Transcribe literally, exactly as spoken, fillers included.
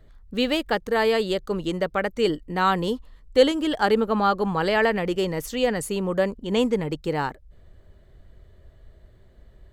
விவேக் அத்ரேயா இயக்கும் இந்தப் படத்தில் நானி, தெலுங்கில் அறிமுகமாகும் மலையாள நடிகை நஸ்ரியா நசீமுடன் இணைந்து நடிக்கிறார்.